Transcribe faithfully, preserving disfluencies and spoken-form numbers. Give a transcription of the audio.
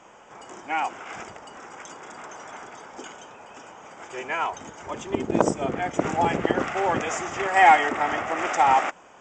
Now. Okay, now, what you need this uh, extra line here for, this is your halyard coming from the top.